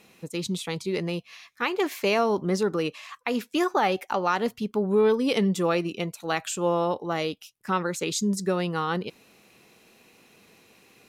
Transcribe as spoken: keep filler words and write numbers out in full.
organization is trying to do, and they kind of fail miserably. I feel like a lot of people really enjoy the intellectual like conversations going on